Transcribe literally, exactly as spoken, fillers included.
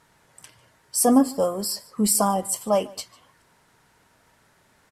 Some of those who saw its flight